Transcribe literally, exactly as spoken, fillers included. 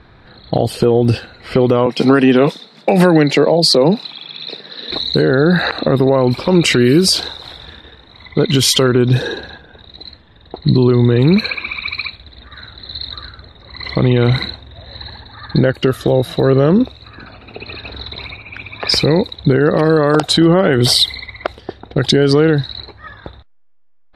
all filled, filled out and ready to overwinter also. There are the wild plum trees that just started blooming. Plenty of nectar flow for them. So there are our two hives. Talk to you guys later.